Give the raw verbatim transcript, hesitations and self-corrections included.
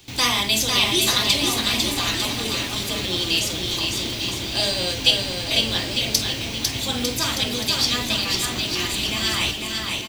แต่ในส่วนใหญ่ที่สามที่สามที่สามก็คือจะมีในส่วนของเอ่อติดเป็นเหมือนคนรู้จักเป็นคอนเนคชั่นในการในการให้ได้